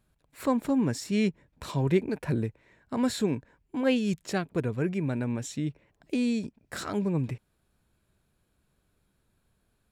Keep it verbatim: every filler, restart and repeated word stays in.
ꯐꯝꯐꯝ ꯑꯁꯤ ꯊꯥꯎꯔꯦꯛꯅ ꯊꯜꯂꯦ ꯑꯃꯁꯨꯡ ꯃꯩ ꯆꯥꯛꯄ ꯔꯕꯔꯒꯤ ꯃꯅꯝ ꯑꯁꯤ ꯑꯩ ꯈꯥꯡꯕ ꯉꯝꯗꯦ꯫